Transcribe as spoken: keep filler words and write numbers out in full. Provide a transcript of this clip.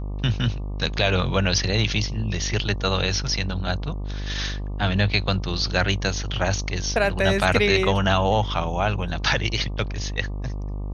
Claro, bueno, sería difícil decirle todo eso siendo un gato, a menos que con tus garritas rasques Trata alguna de parte con escribir. una hoja o algo en la pared, lo que sea.